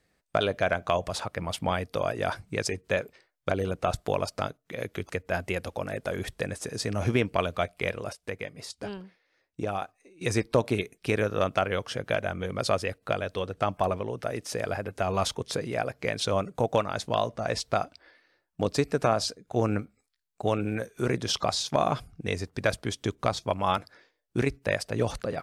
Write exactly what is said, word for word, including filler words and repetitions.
välillä käydään kaupassa hakemassa maitoa ja, ja sitten välillä taas puolestaan kytketään tietokoneita yhteen. Et siinä on hyvin paljon kaikkea erilaista tekemistä. Mm. Ja, ja sitten toki kirjoitetaan tarjouksia, käydään myymässä asiakkaille ja tuotetaan palveluita itse ja lähetetään laskut sen jälkeen. Se on kokonaisvaltaista. Mutta sitten taas kun, kun yritys kasvaa, niin sitten pitäisi pystyä kasvamaan yrittäjästä johtaja,